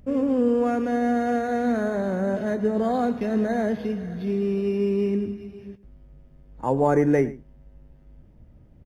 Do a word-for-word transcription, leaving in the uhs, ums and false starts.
وما أدراك ما سجين அவ்வாறில்லை